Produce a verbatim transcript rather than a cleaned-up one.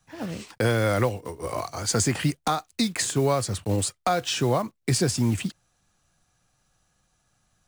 Ah oui. euh, alors, ça s'écrit A X O A, ça se prononce Achoa, et ça signifie